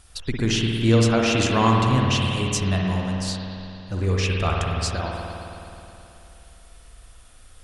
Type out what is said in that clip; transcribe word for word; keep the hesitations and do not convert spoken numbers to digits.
It's because she feels how she's wronged him. She hates him at moments, Ilyusha thought to himself.